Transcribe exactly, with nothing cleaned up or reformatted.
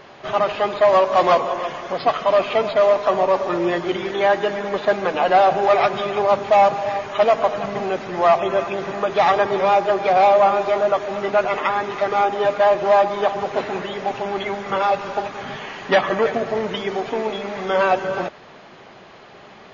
سخر الشمس والقمر وسخر الشمس والقمر كل يجري لأجل مسمى على هو العزيز الغفار. خلقكم من نفس واحدة ثم جعل منها زوجها وأنزل لكم من الأنعام ثمانية أزواج يخلقكم في بطون أمهاتكم يخلقكم في بطون أمهاتكم